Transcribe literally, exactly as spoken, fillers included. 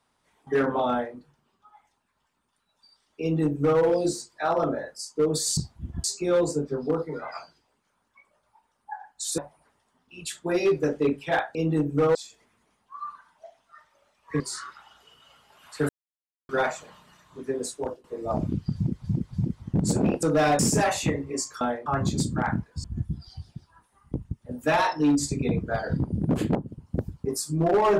their mind into those elements, those skills that they're working on. So each wave that they catch into those it's to progression within the sport that they love. So, so that session is kind of conscious practice. And that leads to getting better. It's more